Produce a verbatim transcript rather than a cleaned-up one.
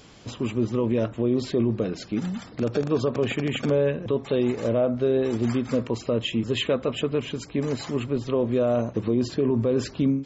służby zdrowia w województwie lubelskim. Dlatego zaprosiliśmy do tej rady wybitne postaci ze świata, przede wszystkim służby zdrowia w województwie lubelskim.